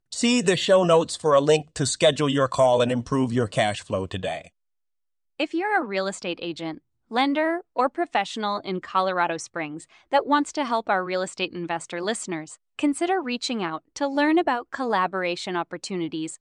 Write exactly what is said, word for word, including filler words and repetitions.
See the show notes for a link to schedule your call and improve your cash flow today. If you're a real estate agent, lender, or professional in Colorado Springs that wants to help our real estate investor listeners, consider reaching out to learn about collaboration opportunities